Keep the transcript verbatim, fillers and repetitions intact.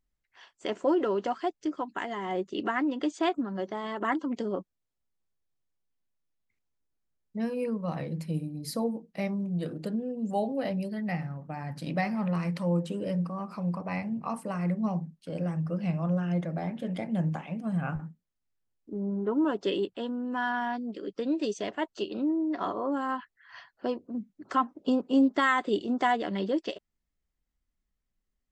Sẽ phối đồ cho khách chứ không phải là chỉ bán những cái set mà người ta bán thông thường. Nếu như vậy thì số em dự tính vốn của em như thế nào, và chỉ bán online thôi chứ em có không có bán offline đúng không? Chỉ làm cửa hàng online rồi bán trên các nền tảng thôi hả? Ừ, đúng rồi chị, em à, dự tính thì sẽ phát triển ở à, Face- không, In, Insta thì Insta dạo này giới trẻ